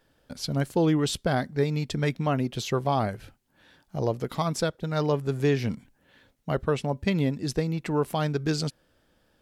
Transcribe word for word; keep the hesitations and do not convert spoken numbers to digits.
And I fully respect they need to make money to survive. I love the concept and I love the vision. My personal opinion is they need to refine the business